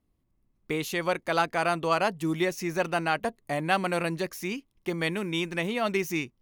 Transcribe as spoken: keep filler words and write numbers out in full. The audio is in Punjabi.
ਪੇਸ਼ੇਵਰ ਕਲਾਕਾਰਾਂ ਦੁਆਰਾ ਜੂਲੀਅਸ ਸੀਜ਼ਰ ਦਾ ਨਾਟਕ ਇੰਨਾ ਮਨੋਰੰਜਕ ਸੀ ਕਿ ਮੈਨੂੰ ਨੀਂਦ ਨਹੀਂ ਆਉਂਦੀ ਸੀ।